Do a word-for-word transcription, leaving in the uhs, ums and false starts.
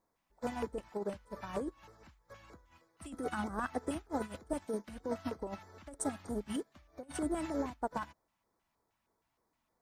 ခွင့်လိုက်တဲ့ကိုပဲဖြစ်ပါတယ်။ပြည်သူအောင်ဟာအသိပေါ်ရဲ့တက်တဲ့ပေးပို့မှုကိုတက်ချက်ထည့်ပြီးဒိတ်ချတဲ့လှလှပပ